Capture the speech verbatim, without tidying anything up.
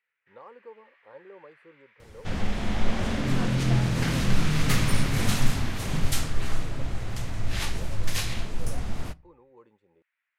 నాలుగవ ఆంగ్లో మైసూర్ యుద్ధంలో టిప్పును ఓడించింది.